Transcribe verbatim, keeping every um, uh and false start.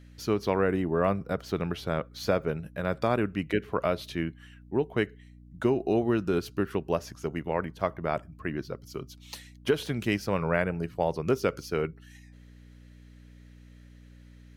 episodes already. We're on episode number seven, and I thought it would be good for us to, real quick, go over the spiritual blessings that we've already talked about in previous episodes, just in case someone randomly falls on this episode.